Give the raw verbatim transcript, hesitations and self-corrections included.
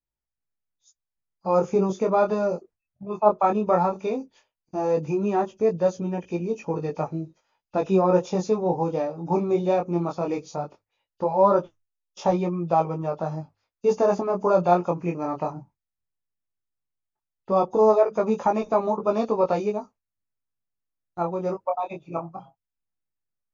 और फिर उसके बाद थोड़ा सा पानी बढ़ा के अ, धीमी आंच पे दस मिनट के लिए छोड़ देता हूँ, ताकि और अच्छे से वो हो जाए, घुल मिल जाए अपने मसाले के साथ। तो और अच्छा ये दाल बन जाता है। इस तरह से मैं पूरा दाल कंप्लीट बनाता हूँ। तो आपको अगर कभी खाने का मूड बने तो बताइएगा, आपको जरूर बना के खिलाऊंगा।